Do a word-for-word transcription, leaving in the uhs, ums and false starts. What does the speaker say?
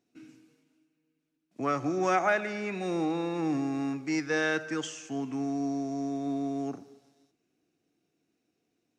وهو عليم بذات الصدور.